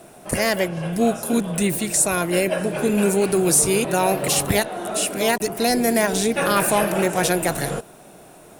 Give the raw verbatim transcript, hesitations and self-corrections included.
Avec beaucoup de défis qui s'en viennent, beaucoup de nouveaux dossiers. Donc, je suis prête, je suis prête, pleine d'énergie, en forme pour les prochaines quatre ans.